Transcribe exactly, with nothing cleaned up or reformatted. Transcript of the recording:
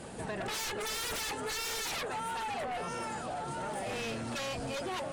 pero eh, que ella